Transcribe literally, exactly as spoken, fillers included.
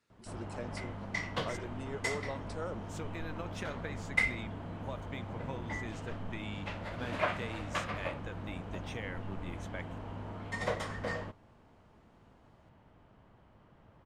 for the council, either near or long term. So in a nutshell, basically what's being proposed is that the amount of days uh, that the, the chair will be expected.